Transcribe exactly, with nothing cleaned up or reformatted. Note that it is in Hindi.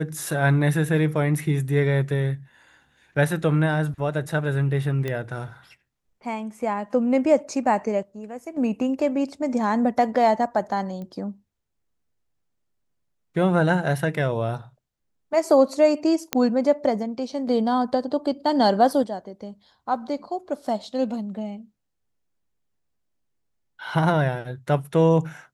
कुछ अननेसेसरी पॉइंट्स खींच दिए गए थे। वैसे तुमने आज बहुत अच्छा प्रेजेंटेशन दिया था। थैंक्स यार, तुमने भी अच्छी बातें रखी। वैसे मीटिंग के बीच में ध्यान भटक गया था, पता नहीं क्यों। क्यों भला, ऐसा क्या हुआ? मैं सोच रही थी स्कूल में जब प्रेजेंटेशन देना होता था तो कितना नर्वस हो जाते थे। अब देखो प्रोफेशनल बन गए हैं। हाँ यार, तब तो